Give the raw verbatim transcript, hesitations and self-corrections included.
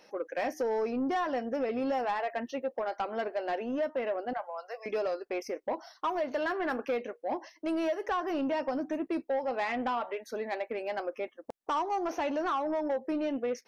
கொடுக்குறேன். சோ இந்தியால இருந்து வெளியில வேற கண்ட்ரிக்கு போன தமிழர்கள் நிறைய பேரை வந்து நம்ம வந்து வீடியோல வந்து பேசியிருப்போம். அவங்கள்ட்ட எல்லாமே நம்ம கேட்டிருப்போம், நீங்க எதுக்காக இந்தியாவுக்கு வந்து திருப்பி போக வேண்டாம் அப்படின்னு சொல்லி நினைக்கிறீங்க நம்ம கேட்டிருப்போம். அவங்கவுங்க சைட்ல இருந்து அவங்கவுங்க ஒப்பீனியன் பேஸ்